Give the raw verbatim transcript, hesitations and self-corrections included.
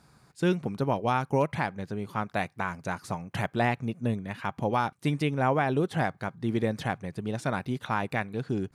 ซึ่งผมจะบอกว่า growth trap เนี่ยจะมีความแตกต่างจากสอง trap แรกนิดนึงนะครับเพราะว่าจริงๆแล้ว value trap กับ dividend trap เนี่ยจะมีลักษณะที่คล้ายกันก็คือ